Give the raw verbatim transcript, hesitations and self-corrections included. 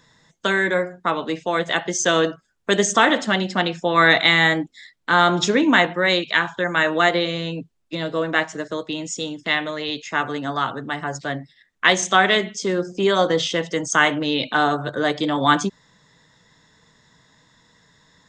third or probably fourth episode for the start of twenty twenty-four. And um, during my break after my wedding, you know, going back to the Philippines, seeing family, traveling a lot with my husband, I started to feel this shift inside me of like, you know, wanting